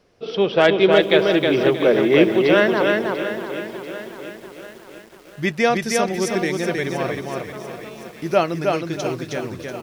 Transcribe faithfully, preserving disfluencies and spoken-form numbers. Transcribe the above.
Society में कैसे behave करे यही पूछना है ना। വിദ്യാർത്ഥി സമൂഹത്തിൽ എങ്ങനെ പെരുമാറും ഇതാണ് നിങ്ങൾക്ക് ചോദിക്കാനുള്ളത്.